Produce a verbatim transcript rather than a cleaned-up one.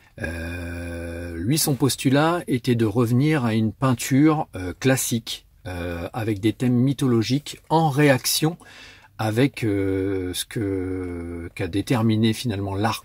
Euh, lui, son postulat était de revenir à une peinture euh, classique, euh, avec des thèmes mythologiques en réaction avec euh, ce que qu'a déterminé finalement l'art